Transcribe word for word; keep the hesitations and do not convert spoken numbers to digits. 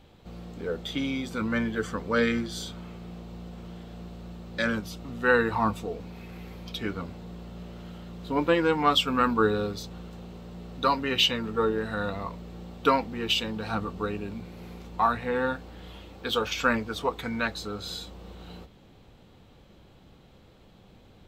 They are teased in many different ways, and it's very harmful to them. So one thing they must remember is, don't be ashamed to grow your hair out. Don't be ashamed to have it braided. Our hair is our strength. It's what connects us.